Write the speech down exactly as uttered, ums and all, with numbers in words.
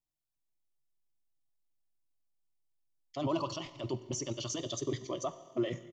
فانا بقول لك هو كشرح كان توب، بس كانت شخصيه كانت شخصيته رخمه شويه، صح ولا ايه؟